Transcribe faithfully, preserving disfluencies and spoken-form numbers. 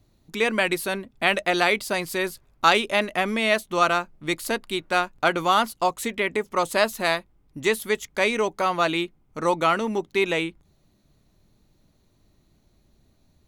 nuclear medicine and allied sciences I N M A S ਦੁਆਰਾ ਵਿਕਸਤ ਕੀਤਾ advance ਆਕਸੀਟੇਟਿਵ process ਹੈ ਜਿਸ ਵਿੱਚ ਕਈ ਰੋਕਾਂ ਵਾਲੀ ਰੋਗਾਣੂ ਮੁਕਤੀ ਲਈ